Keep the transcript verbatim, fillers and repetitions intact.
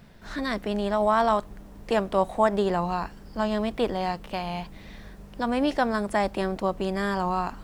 ขนาดปีนี้เราว่าเราเตรียมตัวโคตรดีแล้วอะเรายังไม่ติดเลยอะแกเราไม่มีกำลังใจเตรียมตัวปีหน้าแล้วอะ